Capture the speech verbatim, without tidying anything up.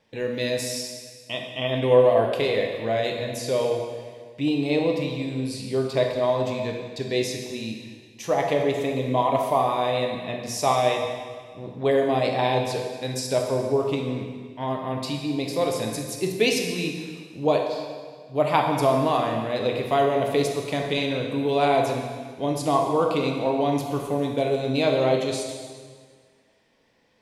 hit or miss, and or archaic, right? And so being able to use your technology to, to basically track everything and modify and, and decide where my ads and stuff are working on, on T V makes a lot of sense. It's it's basically what what happens online, right? Like if I run a Facebook campaign or Google Ads and one's not working or one's performing better than the other, I just